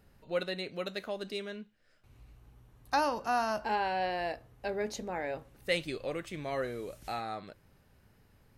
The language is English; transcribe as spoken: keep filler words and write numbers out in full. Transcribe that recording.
What do they What do they call the demon? Oh, uh... Uh, Orochimaru. Thank you, Orochimaru, um...